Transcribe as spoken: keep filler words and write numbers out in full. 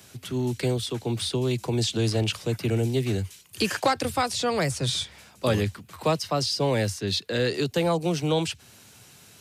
Muito quem eu sou como pessoa e como esses dois anos refletiram na minha vida. E que quatro fases são essas? Olha, que quatro fases são essas? Uh, eu tenho alguns nomes